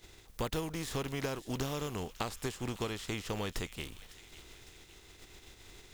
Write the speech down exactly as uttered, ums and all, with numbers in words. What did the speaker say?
পাটাউডি শর্মিলার উদাহরণও আসতে শুরু করে সেই সময় থেকেই।